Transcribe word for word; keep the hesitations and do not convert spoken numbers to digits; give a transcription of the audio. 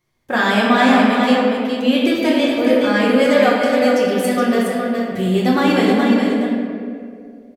പ്രായമായ അമ്മയ്ക്ക് വീട്ടിൽ തന്നെ ഒരു ആയുർവേദ ഡോക്ടറുടെ ചികിത്സ കൊണ്ട് ഭേദമായി വരുമായി വരുന്നു.